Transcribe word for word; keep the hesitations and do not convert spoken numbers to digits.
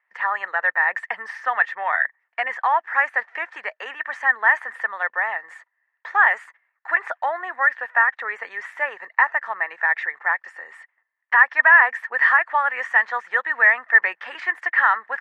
Italian leather bags, and so much more. And is all priced at fifty to eighty percent less than similar brands. Plus, Quince only works with factories that use safe and ethical manufacturing practices. Pack your bags with high-quality essentials you'll be wearing for vacations to come with